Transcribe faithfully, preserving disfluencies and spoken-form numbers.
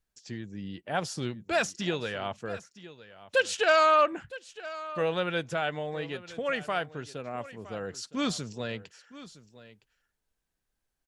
to the absolute best deal they offer. Best deal they offer. Touchdown! Touchdown! For a limited time only, get twenty-five percent off with our exclusive link. Exclusive link.